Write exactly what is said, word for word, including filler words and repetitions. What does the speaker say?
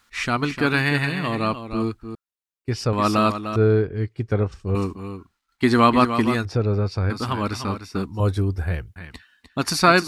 شامل کر رہے ہیں اور آپ کے سوالات کی طرف کے جوابات کے لیے انصر رضا صاحب ہمارے ساتھ موجود ہیں۔ انصر صاحب